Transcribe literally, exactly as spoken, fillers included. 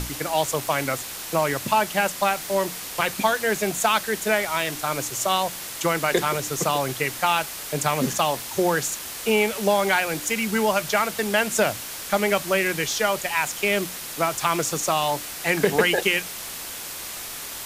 You can also find us on all your podcast platforms. My partners in soccer today, I am Thomas Hasal, joined by Thomas Hasal in Cape Cod, and Thomas Hasal, of course, in Long Island City. We will have Jonathan Mensah coming up later this show to ask him about Thomas Hasal and break it